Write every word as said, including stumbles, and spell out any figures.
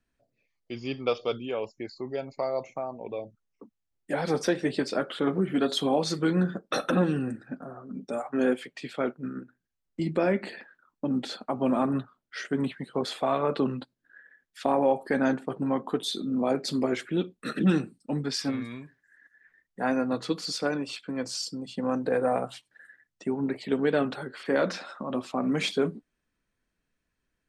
Wie sieht denn das bei dir aus? Gehst du gern Fahrrad fahren oder? Ja, tatsächlich, jetzt aktuell, wo ich wieder zu Hause bin, ähm, da haben wir effektiv halt ein E-Bike und ab und an schwinge ich mich aufs Fahrrad und fahre aber auch gerne einfach nur mal kurz in den Wald zum Beispiel, um ein bisschen Mhm. ja, in der Natur zu sein. Ich bin jetzt nicht jemand, der da die hundert Kilometer am Tag fährt oder fahren möchte.